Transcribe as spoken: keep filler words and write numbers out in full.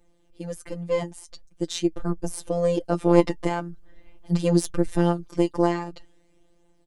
He was convinced that she purposefully avoided them, and he was profoundly glad.